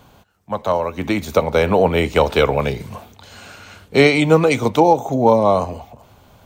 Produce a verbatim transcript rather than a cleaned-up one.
Mataora ki te iti tangata e no o nei ki Aotearoa nei. E inana i katoa kua